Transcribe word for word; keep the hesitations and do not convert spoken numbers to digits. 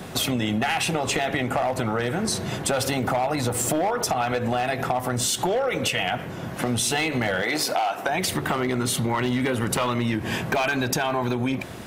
From the national champion Carleton Ravens, Justine Cawley is a four-time Atlantic Conference scoring champ from Saint Mary's. Uh, thanks for coming in this morning. You guys were telling me you got into town over the week.